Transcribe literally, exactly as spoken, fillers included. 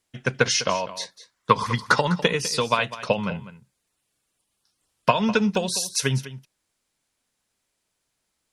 der Staat. Doch wie konnte es so weit kommen? Bandenboss zwingt